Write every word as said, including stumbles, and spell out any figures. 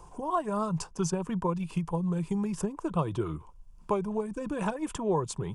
Why, Aunt, does everybody keep on making me think that I do? By the way they behave towards me.